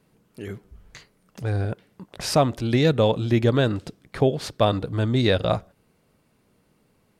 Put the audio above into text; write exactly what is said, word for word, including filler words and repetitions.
Jo. Eh, samt leder, ligament, korsband med mera.